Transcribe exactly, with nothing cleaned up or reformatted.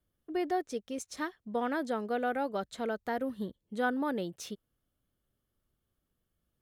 ବେଦ ଚିକିତ୍ସା ବଣ ଜଙ୍ଗଲର ଗଛଲତାରୁ ହିଁ ଜନ୍ମ ନେଇଛି ।